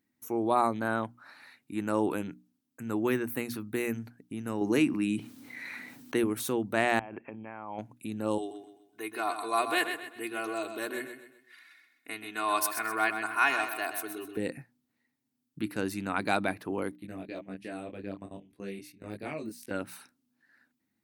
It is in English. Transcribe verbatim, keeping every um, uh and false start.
for a while now, you know, and, and the way that things have been, you know, lately, they were so bad, and now, you know, they got a lot better. They got a lot better. And, you know, I was kind of riding the high off that for a little bit because, you know, I got back to work. You know, I got my job. I got my own place. You know, I got all this stuff.